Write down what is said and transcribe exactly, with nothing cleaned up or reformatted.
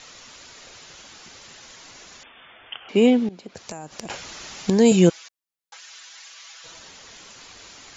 Фильм «Диктатор» на ютуб.